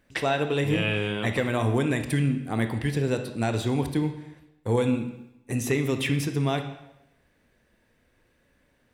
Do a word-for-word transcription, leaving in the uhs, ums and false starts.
klare belegging. Ja, ja, ja. En ik heb me dan gewoon, denk ik, toen aan mijn computer gezet naar de zomer toe. Gewoon insane veel tunes zitten maken.